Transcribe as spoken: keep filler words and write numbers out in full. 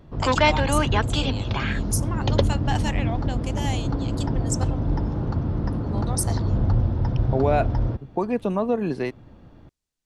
고가도로 옆길입니다. بس هم عندهم فرق بقى فرق العملة وكده، يعني أكيد بالنسبة لهم الموضوع سهل يعني. هو في وجهة النظر اللي زي